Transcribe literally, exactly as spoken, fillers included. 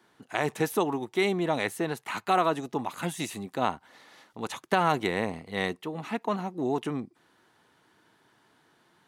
에이, 됐어. 그리고 게임이랑 에스엔에스 다 깔아가지고 또 막 할 수 있으니까 뭐 적당하게, 예, 조금 할 건 하고 좀